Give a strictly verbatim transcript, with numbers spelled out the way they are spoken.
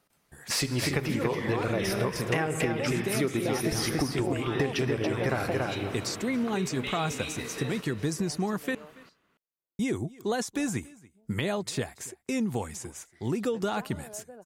Significativo del resto è anche il giudizio degli stessi cultori del genere letterario. It streamlines your processes to make your business more efficient. You less busy. Mail checks, invoices, legal documents,